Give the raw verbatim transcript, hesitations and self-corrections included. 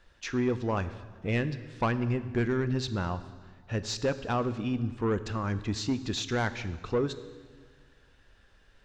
tree of life, and, finding it bitter in his mouth, had stepped out of Eden for a time to seek distraction close